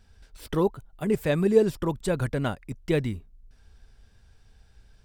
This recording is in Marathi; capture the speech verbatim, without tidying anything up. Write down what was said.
स्ट्रोक आणि फॅमिलीअल स्ट्रोकच्या घटना इत्यादी.